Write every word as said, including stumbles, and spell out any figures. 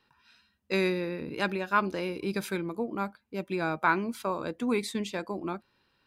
Øh, jeg bliver ramt af ikke at føle mig god nok. Jeg bliver bange for, at du ikke synes, jeg er god nok.